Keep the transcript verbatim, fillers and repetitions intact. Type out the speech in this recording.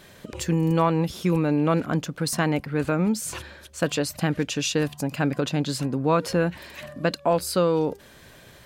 to non-human, non-anthropocenic rhythms, such as temperature shifts and chemical changes in the water, but also